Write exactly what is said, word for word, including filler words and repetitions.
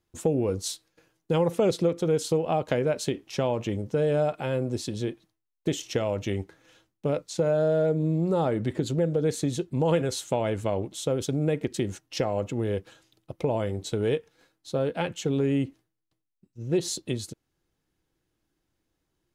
forwards. Now, when I first looked at this, I thought, okay, that's it charging there, and this is it discharging. But um, no, because remember, this is minus five volts, so it's a negative charge we're applying to it. So actually, this is the